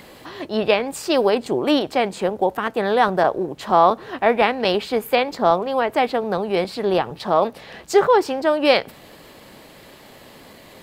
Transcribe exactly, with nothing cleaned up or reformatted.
以燃气为主力，占全国发电量的五成，而燃煤是三成，另外再生能源是两成。之后，行政院